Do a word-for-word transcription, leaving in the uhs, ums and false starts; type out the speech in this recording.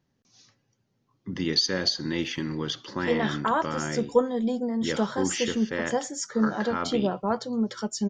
The assassination was planned by Yehoshaphat Arkabi.